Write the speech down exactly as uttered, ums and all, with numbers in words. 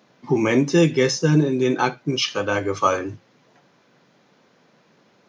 Dokumente gestern in den Aktenschredder gefallen.